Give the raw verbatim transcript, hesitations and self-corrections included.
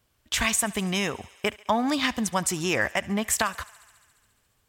Try something new. It only happens once a year at Knix dot com.